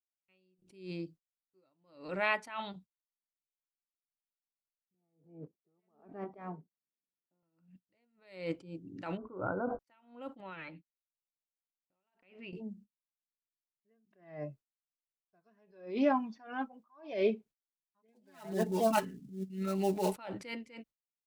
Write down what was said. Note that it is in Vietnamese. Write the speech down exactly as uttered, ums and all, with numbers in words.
Thì cửa mở ra trong. Thì cửa mở ra trong. Đêm về thì đóng cửa lớp trong lớp ngoài. Đó là cái gì? Đêm về. Bạn có thể gợi ý không? Sao nó cũng khó vậy? Nó cũng là một bộ phận một bộ phận trên trên